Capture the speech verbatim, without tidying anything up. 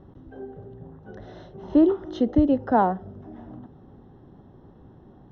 фильм четыре ка